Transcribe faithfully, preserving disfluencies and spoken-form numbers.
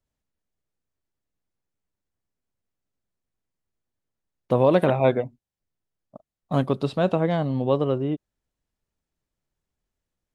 طب اقول لك على حاجه. انا كنت سمعت حاجه عن المبادره دي.